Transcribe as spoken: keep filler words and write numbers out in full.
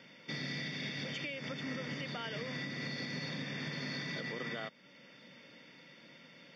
Počkej, proč mu to vysypalo? To burda.